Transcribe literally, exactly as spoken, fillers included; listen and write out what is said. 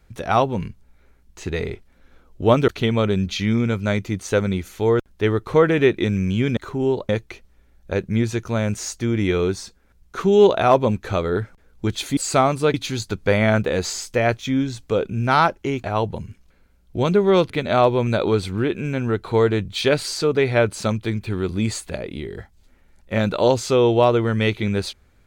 the album today. Wonder came out in June of nineteen seventy-four. They recorded it in Munich, Cool Ick, at Musicland Studios. Cool album cover, which fe- sounds like features the band as statues, but not a album. Wonderworld, an album that was written and recorded just so they had something to release that year. And also, while they were making this,